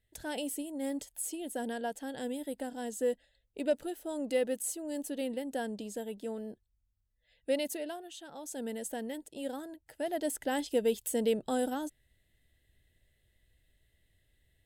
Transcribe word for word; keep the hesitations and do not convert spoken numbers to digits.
Traisi nennt Ziel seiner Lateinamerika-Reise Überprüfung der Beziehungen zu den Ländern dieser Region. Venezuelanischer Außenminister nennt Iran Quelle des Gleichgewichts in dem Eurasien.